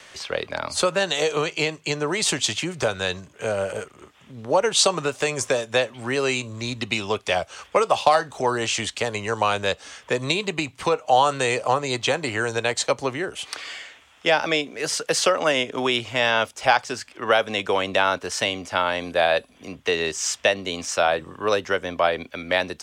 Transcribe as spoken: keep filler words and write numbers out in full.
right now. So then in, in the research that you've done then, uh, what are some of the things that, that really need to be looked at? What are the hardcore issues, Ken, in your mind that, that need to be put on the on the agenda here in the next couple of years? Yeah, I mean, it's, it's certainly we have taxes revenue going down at the same time that the spending side, really driven by mandatory